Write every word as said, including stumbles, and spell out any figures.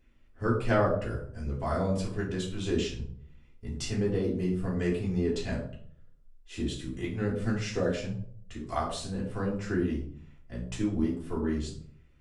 Her character and the violence of her disposition intimidate me from making the attempt. She is too ignorant for instruction, too obstinate for entreaty, and too weak for reason.